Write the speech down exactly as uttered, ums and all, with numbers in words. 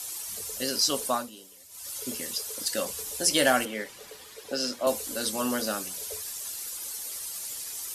Is it so foggy in here? Who cares? Let's go. Let's get out of here. This is, oh, there's one more zombie.